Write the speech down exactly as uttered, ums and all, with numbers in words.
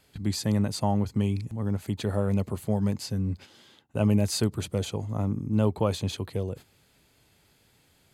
to be singing that song with me. We're going to feature her in the performance, and I mean, that's super special. Um, no question she'll kill it.